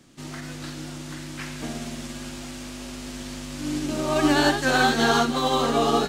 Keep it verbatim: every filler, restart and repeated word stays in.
Donata namoro